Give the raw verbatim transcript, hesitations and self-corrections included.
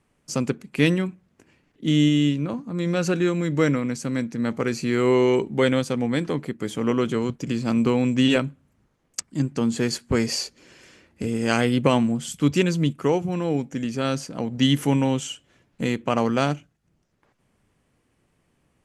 bastante pequeño. Y no, a mí me ha salido muy bueno, honestamente. Me ha parecido bueno hasta el momento, aunque pues solo lo llevo utilizando un día. Entonces, pues eh, ahí vamos. ¿Tú tienes micrófono o utilizas audífonos eh, para hablar?